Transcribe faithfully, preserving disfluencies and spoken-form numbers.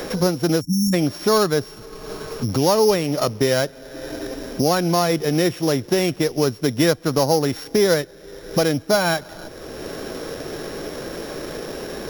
participants in this morning service glowing a bit, one might initially think it was the gift of the Holy Spirit, but in fact,